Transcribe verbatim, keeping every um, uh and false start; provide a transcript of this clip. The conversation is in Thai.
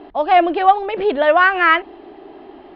โอเคมึงคิดว่ามึงไม่ผิดเลยว่างั้น